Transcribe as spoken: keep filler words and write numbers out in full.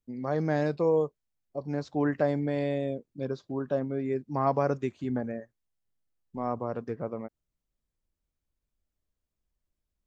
भाई मैंने तो अपने स्कूल टाइम में मेरे स्कूल टाइम में ये महाभारत देखी मैंने। महाभारत देखा था मैं।